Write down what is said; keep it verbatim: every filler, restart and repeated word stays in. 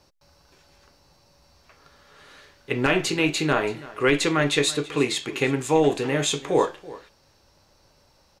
In nineteen eighty-nine, Greater Manchester Police became involved in air support